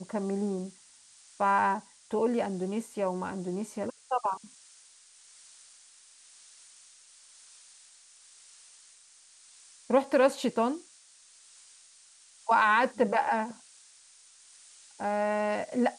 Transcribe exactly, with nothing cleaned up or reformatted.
مكملين. فتقول لي اندونيسيا وما اندونيسيا، لا طبعا. رحت راس شيطان وقعدت بقى. آه لا،